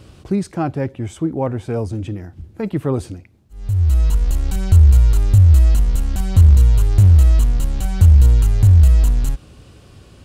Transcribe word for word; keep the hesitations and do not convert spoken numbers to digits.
please contact your Sweetwater sales engineer. Thank you for listening.